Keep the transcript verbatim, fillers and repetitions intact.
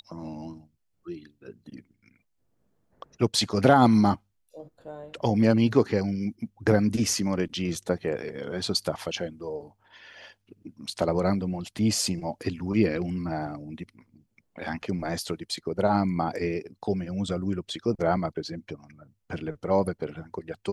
oh, il, il, lo psicodramma. Okay. Ho un mio amico che è un grandissimo regista che adesso sta facendo, sta lavorando moltissimo, e lui è, un, un, è anche un maestro di psicodramma, e come usa lui lo psicodramma, per esempio, per le prove per, con gli attori